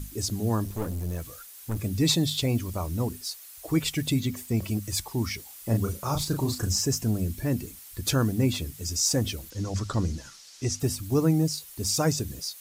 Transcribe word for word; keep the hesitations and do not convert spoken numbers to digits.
is more important than ever. When conditions change without notice, quick strategic thinking is crucial. And with obstacles consistently impending, determination is essential in overcoming them. It's this willingness, decisiveness,